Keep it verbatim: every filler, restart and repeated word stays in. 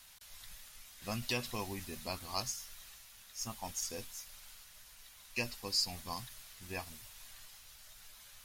vingt-quatre rue des Bas Grasses, cinquante-sept, quatre cent vingt, Vernay